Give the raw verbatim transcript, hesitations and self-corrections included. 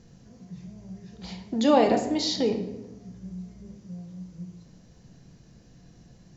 джой рассмеши